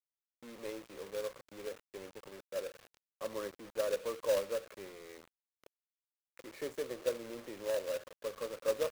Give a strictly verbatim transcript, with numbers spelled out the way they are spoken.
investimenti, ovvero capire effettivamente come iniziare a monetizzare qualcosa che, che senza inventarmi niente di nuovo, ecco, qualcosa che ho già